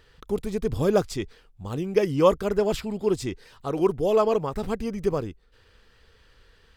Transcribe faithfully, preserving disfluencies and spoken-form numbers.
করতে যেতে ভয় লাগছে। মালিঙ্গা ইয়র্কার দেওয়া শুরু করেছে আর ওর বল আমার মাথা ফাটিয়ে দিতে পারে।